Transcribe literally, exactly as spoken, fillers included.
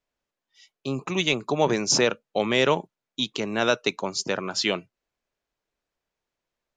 Incluyen Cómo vencer Homero y Que nada te consternación.